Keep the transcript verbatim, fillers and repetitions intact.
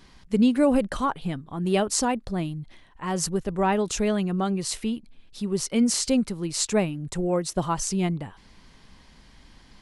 The Negro had caught him on the outside plane, as with the bridle trailing among his feet, he was instinctively straying towards the hacienda.